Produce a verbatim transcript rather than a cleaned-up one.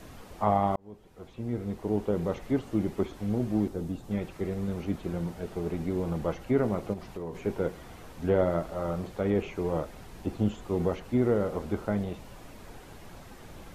А вот всемирный Курултай-Башкир, судя по всему, будет объяснять коренным жителям этого региона башкирам о том, что вообще-то для настоящего этнического башкира вдыхание